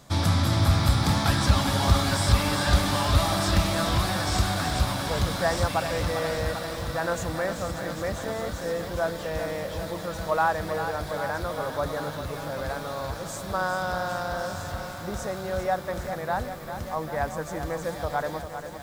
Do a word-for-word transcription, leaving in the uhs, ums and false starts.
Pues este año, aparte de que ya no es un mes, son seis meses, es durante un curso escolar en medio durante verano, con lo cual ya no es un curso de verano. Es más diseño y arte en general, aunque al ser seis meses tocaremos